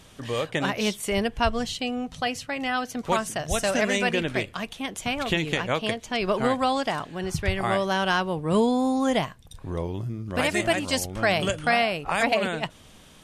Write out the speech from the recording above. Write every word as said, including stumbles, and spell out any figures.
your book, and uh, it's, it's in a publishing place right now. It's in process. What's, what's so the everybody name going to be? I can't tell can't, you. Can't, I okay. can't tell you, but All we'll right. roll it out when it's ready to All roll right. out. I will roll it out. Rolling, rolling. But everybody rolling. just pray, Let, pray, I pray. Wanna,